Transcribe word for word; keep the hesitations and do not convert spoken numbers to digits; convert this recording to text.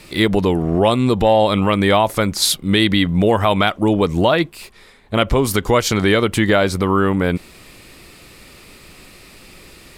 able to run the ball and run the offense maybe more how Matt Rhule would like? And I posed the question to the other two guys in the room, and